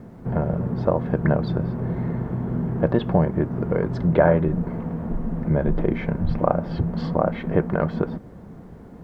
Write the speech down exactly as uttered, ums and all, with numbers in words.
uh, self-hypnosis. At this point, it's, it's guided meditation slash, slash hypnosis.